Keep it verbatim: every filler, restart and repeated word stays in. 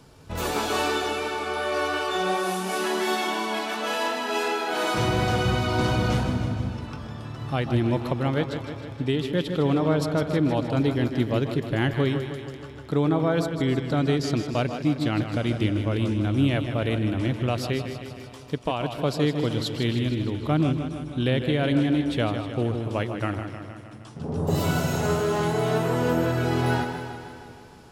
ਅੱਜ ਦੀਆਂ ਮੁੱਖ ਖਬਰਾਂ ਵਿੱਚ ਦੇਸ਼ ਵਿੱਚ ਕਰੋਨਾ ਵਾਇਰਸ ਕਰਕੇ ਮੌਤਾਂ ਦੀ ਗਿਣਤੀ ਵੱਧ ਕੇ ਪੈਂਹਠ ਹੋਈ। ਕਰੋਨਾ ਵਾਇਰਸ ਪੀੜਤਾਂ ਦੇ ਸੰਪਰਕ ਦੀ ਜਾਣਕਾਰੀ ਦੇਣ ਵਾਲੀ ਨਵੀਂ ਐਪ ਬਾਰੇ ਨਵੇਂ ਖੁਲਾਸੇ ਤੇ ਭਾਰਤ 'ਚ ਫਸੇ ਕੁਝ ਆਸਟ੍ਰੇਲੀਅਨ ਲੋਕਾਂ ਨੂੰ ਲੈ ਕੇ ਆ ਰਹੀਆਂ ਨੇ ਚਾਰ ਹੋਰ ਹਵਾਈ ਉਡਾਣਾਂ।